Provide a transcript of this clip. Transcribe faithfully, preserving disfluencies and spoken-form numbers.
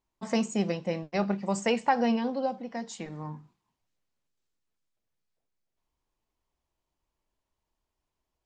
ofensiva, entendeu? Porque você está ganhando do aplicativo.